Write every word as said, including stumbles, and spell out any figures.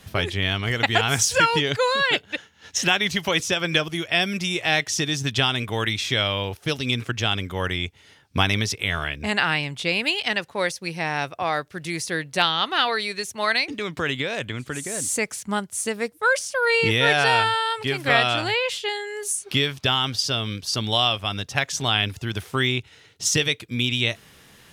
By Jam, I got to be honest so with you. Good. It's ninety-two point seven W M D X. It is the John and Gordy Show, filling in for John and Gordy. My name is Aaron. And I am Jamie. And, of course, we have our producer, Dom. How are you this morning? Doing pretty good. Doing pretty good. Six-month Civicversary yeah. for Dom. Give, Congratulations. Uh, give Dom some some love on the text line through the free Civic Media